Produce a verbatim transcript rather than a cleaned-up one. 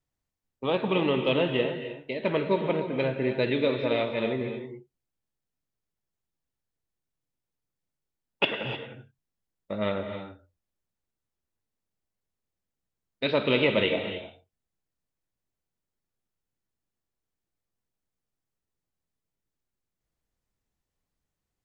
Cuma aku belum nonton aja. Kayak temanku pernah pernah cerita juga masalah film ini. Heeh. Terus satu lagi apa nih kak?